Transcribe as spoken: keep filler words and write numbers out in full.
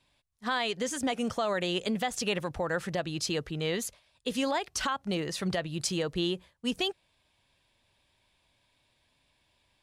Hi, this is Megan Cloherty, investigative reporter for W T O P News. If you like top news from W T O P, we think